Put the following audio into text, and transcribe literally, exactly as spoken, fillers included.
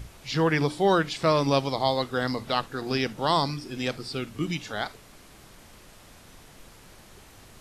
Geordi LaForge fell in love with a hologram of Doctor Leah Brahms in the episode Booby Trap.